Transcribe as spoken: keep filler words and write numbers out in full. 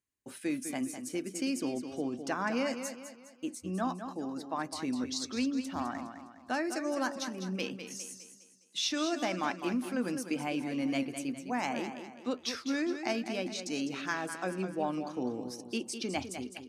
food sensitivities or poor diet. It's not caused by too much screen time. Those are all actually myths. Sure, they might influence behaviour in a negative way, but true A D H D has only one cause. It's genetic.